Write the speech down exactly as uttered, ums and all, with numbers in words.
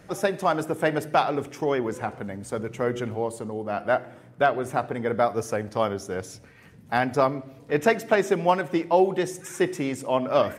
At the same time as the famous Battle of Troy was happening, so the Trojan horse and all that, that, that was happening at about the same time as this. And um, it takes place in one of the oldest cities on Earth.